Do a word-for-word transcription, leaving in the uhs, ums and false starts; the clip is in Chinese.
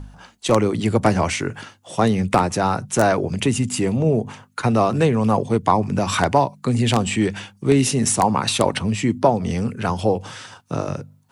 交流一个半小时，欢迎大家在我们这期节目看到内容呢，我会把我们的海报更新上去，微信扫码小程序报名，然后呃